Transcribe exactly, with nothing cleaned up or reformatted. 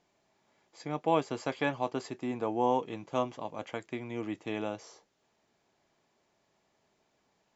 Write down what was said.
Singapore is the second hottest city in the world in terms of attracting new retailers